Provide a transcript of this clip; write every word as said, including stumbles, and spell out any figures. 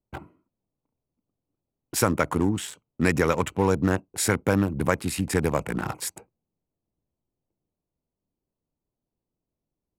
Santa Cruz, neděle odpoledne, srpen dva tisíce devatenáct.